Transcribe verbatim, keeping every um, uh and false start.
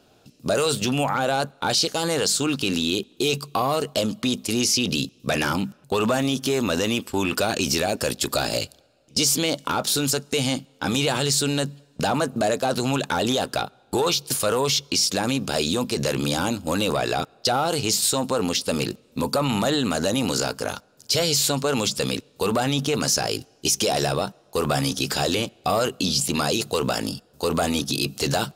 बरोज़ जुमुआ रात आशिकाने रसूल के लिए एक और M P three C D बनाम कुर्बानी के मदनी फूल का इजरा कर चुका है, जिसमें आप सुन सकते हैं अमीर अहले सुन्नत दामत बरकातुहुमुल आलिया का गोश्त फरोश इस्लामी भाइयों के दरमियान होने वाला चार हिस्सों पर मुश्तमिल मुकम्मल मदनी मुज़ाकरा, छह हिस्सों पर मुश्तमिल कुर्बानी के मसाइल, इसके अलावा कुर्बानी की खालें और इज्तिमाई कुर्बानी, कुर्बानी की इब्तिदा